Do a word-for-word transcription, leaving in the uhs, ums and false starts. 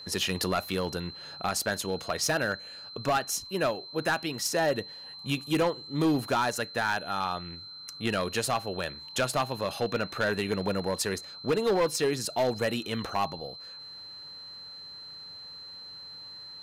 transitioning to left field, and uh, Spencer will play center. But, you know, with that being said, you, you don't move guys like that, um, you know, just off a whim, just off of a hope and a prayer that you're going to win a World Series. Winning a World Series is already improbable.